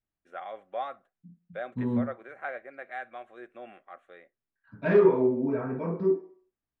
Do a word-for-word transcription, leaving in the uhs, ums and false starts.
يزعقوا في بعض، فاهم، مم. تتفرج وتضحك كأنك قاعد معاهم في اوضه نومهم حرفيا. ايوه، ويعني برضو